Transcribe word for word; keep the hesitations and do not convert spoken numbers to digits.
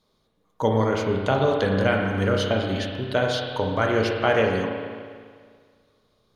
Como resultado tendrá numerosas disputas con varios pares de